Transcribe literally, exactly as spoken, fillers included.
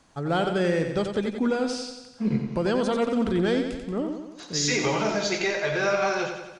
Hablar de dos películas. Podríamos hablar de un remake, ¿no? Sí, vamos a hacer, sí que en vez de hablar de